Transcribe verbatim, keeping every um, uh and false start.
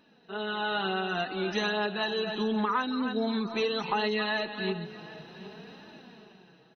جادلتم عنهم في الحياة